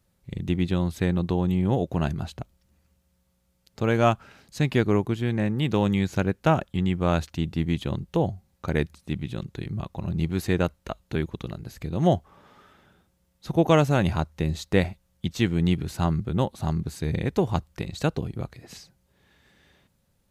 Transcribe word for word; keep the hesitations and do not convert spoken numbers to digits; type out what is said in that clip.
ディビジョン制の導入を行いました。それがせんきゅうひゃくろくじゅうねんに導入されたユニバーシティディビジョンとカレッジディビジョンという、まあ、このに部制だったということなんですけども、そこからさらに発展していち部、に部、さん部のさん部制へと発展したというわけです。